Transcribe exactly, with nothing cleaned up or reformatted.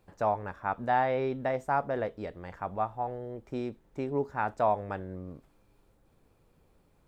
จองนะครับได้ได้ทราบรายละเอียดไหมครับว่าห้องที่ที่ลูกค้าจองมัน